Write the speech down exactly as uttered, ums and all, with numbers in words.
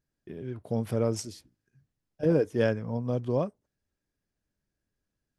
e, konferans. Evet, yani onlar doğal.